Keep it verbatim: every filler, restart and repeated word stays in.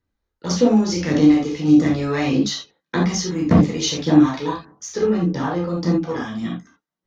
La sua musica viene definita new age, anche se lui preferisce chiamarla strumentale contemporanea.